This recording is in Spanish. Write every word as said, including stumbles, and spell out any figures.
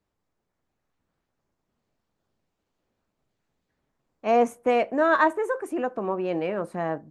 Este, no, hasta eso que sí lo tomó bien, ¿eh? O sea,